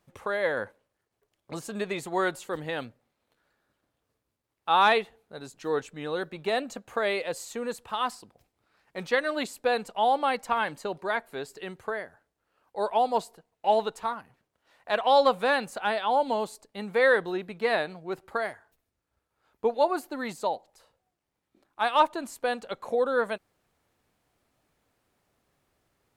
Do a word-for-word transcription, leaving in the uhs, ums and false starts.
prayer. Listen to these words from him. I, that is George Mueller, began to pray as soon as possible and generally spent all my time till breakfast in prayer, or almost all the time. At all events, I almost invariably began with prayer. But what was the result? I often spent a quarter of an